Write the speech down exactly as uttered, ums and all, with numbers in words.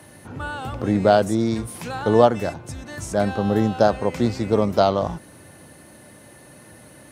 pribadi, keluarga, dan pemerintah Provinsi Gorontalo